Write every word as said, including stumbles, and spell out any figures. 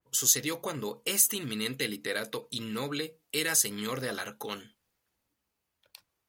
sucedió cuando este eminente literato y noble era señor de Alarcón.